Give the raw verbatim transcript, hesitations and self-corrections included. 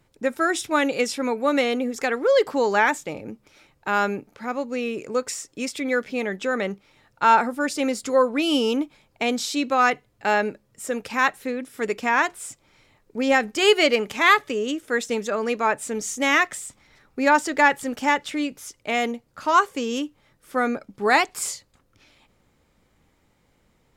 The first one is from a woman who's got a really cool last name. Um, probably looks Eastern European or German. Uh, her first name is Doreen, and she bought um, some cat food for the cats. We have David and Kathy, first names only, bought some snacks. We also got some cat treats and coffee from Brett.